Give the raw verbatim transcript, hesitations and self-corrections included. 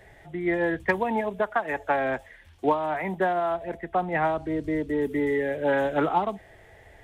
بثواني أو دقائق، وعند ارتطامها بالأرض